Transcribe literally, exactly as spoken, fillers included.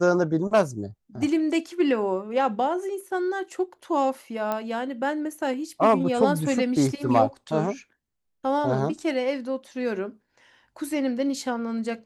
yaptığını bilmez mi? Heh. Dilimdeki bile o. Ya bazı insanlar çok tuhaf ya. Yani ben mesela hiçbir Ama gün bu yalan çok düşük bir söylemişliğim ihtimal. Hı hı. yoktur. Tamam Hı mı? hı. Bir kere evde oturuyorum. Kuzenimde nişanlanacak